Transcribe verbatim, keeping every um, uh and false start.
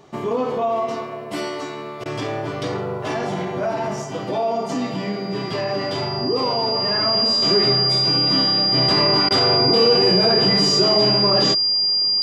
Football, as we pass the ball to you, you let it roll down the street. Would it hurt you so much?